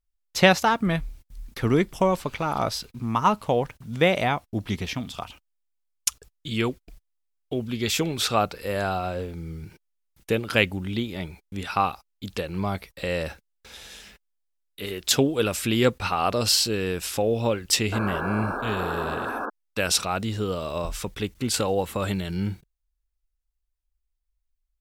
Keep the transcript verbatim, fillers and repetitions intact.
Til at starte med, kan du ikke prøve at forklare os meget kort, hvad er obligationsret? Jo, obligationsret er øhm, den regulering, vi har i Danmark af øh, to eller flere parters øh, forhold til hinanden, øh, deres rettigheder og forpligtelser over for hinanden.